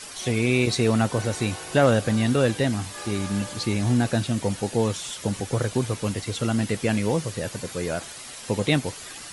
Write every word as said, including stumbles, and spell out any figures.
Sí, sí, una cosa así. Claro, dependiendo del tema. Si, si es una canción con pocos, con pocos recursos, ponte si es solamente piano y voz, o sea, eso te puede llevar poco tiempo.